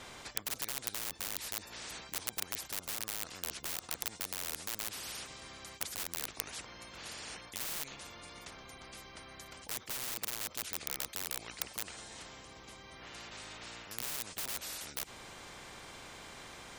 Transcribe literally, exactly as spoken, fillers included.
en prácticamente todo el país, ¿eh? Y ojo, porque esta dama nos va a acompañar al menos hasta el miércoles. Y hoy, hoy todo el relato es el relato de la vuelta al cole. No en todas,